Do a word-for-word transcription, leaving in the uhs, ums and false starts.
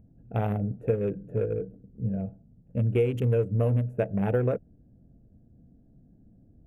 um, to, to, you know, engage in those moments that matter.